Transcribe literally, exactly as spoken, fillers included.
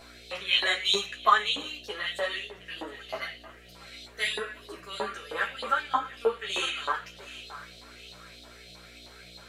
Jelenik Panik levelünk Blunkre. De ő úgy gondolja, hogy vannak problémák.